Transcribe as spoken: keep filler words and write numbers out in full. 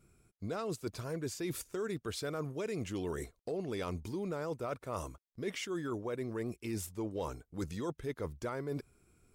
Now's the time to save thirty percent on wedding jewelry, only on Blue Nile dot com. Make sure your wedding ring is the one with your pick of diamond.